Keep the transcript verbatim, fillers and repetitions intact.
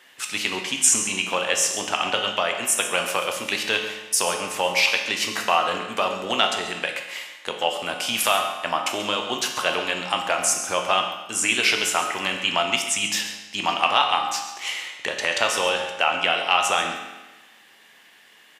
Schriftliche Notizen, die Nicole S. unter anderem bei Instagram veröffentlichte, zeugen von schrecklichen Qualen über Monate hinweg. Gebrochener Kiefer, Hämatome und Prellungen am ganzen Körper, seelische Misshandlungen, die man nicht sieht, die man aber ahnt. Der Täter soll Daniel A. sein.